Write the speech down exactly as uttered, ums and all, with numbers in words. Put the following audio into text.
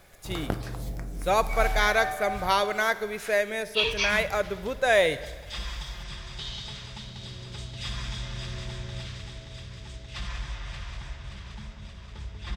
छी। सब प्रकारक संभावनाक विषय में सोचनाइ अद्भुत अछि।